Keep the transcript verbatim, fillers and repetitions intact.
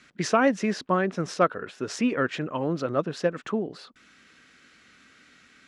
Besides these spines and suckers, the sea urchin owns another set of tools.